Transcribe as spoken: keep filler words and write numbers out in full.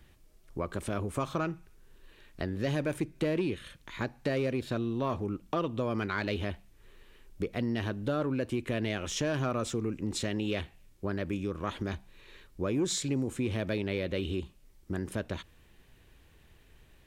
وكفاه فخرا أن ذهب في التاريخ حتى يرث الله الأرض ومن عليها بأنها الدار التي كان يغشاها رسول الإنسانية ونبي الرحمة، ويسلم فيها بين يديه من فتح